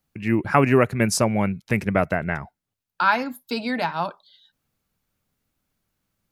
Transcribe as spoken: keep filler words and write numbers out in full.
would you, how would you recommend someone thinking about that now? I figured out